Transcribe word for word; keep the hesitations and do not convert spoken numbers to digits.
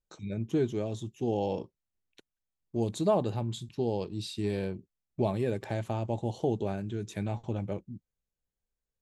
可能最主要是做，我知道的他们是做一些网页的开发，包括后端，就是前端、后端，比较